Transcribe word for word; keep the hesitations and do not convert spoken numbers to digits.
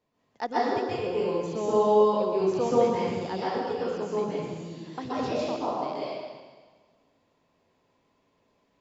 I don't think it will be so it will be so messy. I don't think it will be so messy. But he actually thought of that.